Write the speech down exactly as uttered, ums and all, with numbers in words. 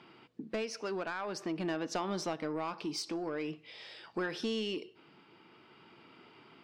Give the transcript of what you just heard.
basically what I was thinking of, it's almost like a Rocky story where he